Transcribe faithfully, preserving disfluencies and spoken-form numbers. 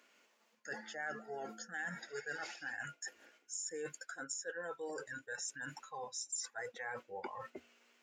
The Jaguar plant within a plant saved considerable investment costs by Jaguar.